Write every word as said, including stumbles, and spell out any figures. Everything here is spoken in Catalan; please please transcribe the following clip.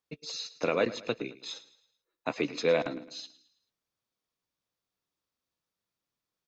Treballs petits, a fills grans.